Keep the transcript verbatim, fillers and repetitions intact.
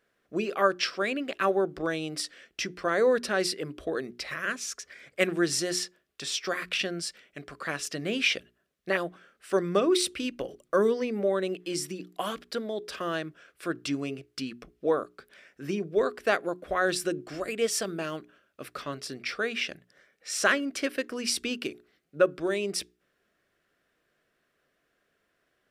We are training our brains to prioritize important tasks and resist distractions and procrastination. Now, for most people, early morning is the optimal time for doing deep work, the work that requires the greatest amount of concentration. Scientifically speaking, the brain's